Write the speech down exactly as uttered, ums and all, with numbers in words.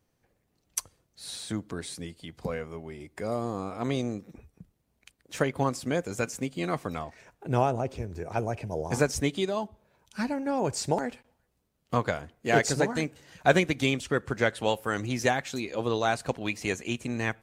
Super sneaky play of the week. Uh, I mean, Traquan Smith, is that sneaky enough or no? No, I like him, dude. I like him a lot. Is that sneaky, though? I don't know. It's smart. Okay. Yeah, because I think I think the game script projects well for him. He's actually, over the last couple of weeks, he has eighteen and a half